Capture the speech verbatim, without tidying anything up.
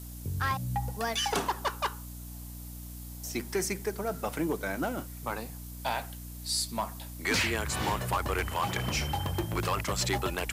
सीखते सीखते थोड़ा बफरिंग होता है ना। बड़े act smart. Get the Act Smart Fiber Advantage with ultra stable network.